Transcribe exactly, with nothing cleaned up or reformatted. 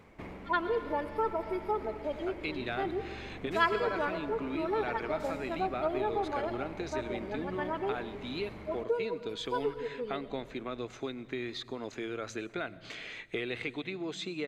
Cambio transporte Irán. En este van a incluir la rebaja del I V A de los carburantes del veintiuno al diez por ciento, según han confirmado fuentes conocedoras del plan. El Ejecutivo sigue